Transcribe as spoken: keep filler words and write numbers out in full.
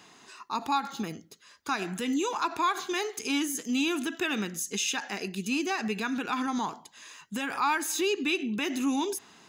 apartment. طيب the new apartment is near the pyramids. الشقة الجديدة بجنب الأهرامات. There are three big bedrooms.